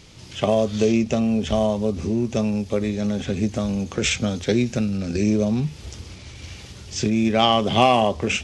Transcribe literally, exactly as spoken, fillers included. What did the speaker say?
साद्वैतं सावधूतं परिजनसहितं कृष्ण चैतन्य देवं श्री राधा कृष्ण